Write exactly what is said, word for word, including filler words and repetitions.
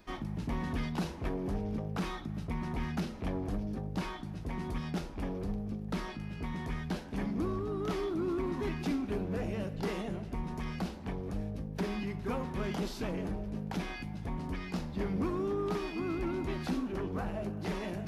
You move it to the right, yeah.